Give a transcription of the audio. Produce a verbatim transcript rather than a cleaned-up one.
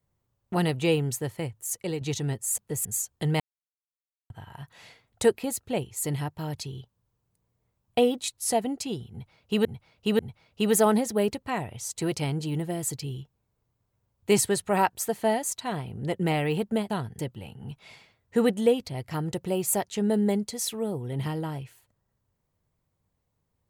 one of James the Fifth's illegitimate sons and mother, took his place in her party. Aged seventeen, he, would, he, would, he was on his way to Paris to attend university. This was perhaps the first time that Mary had met a sibling, who would later come to play such a momentous role in her life.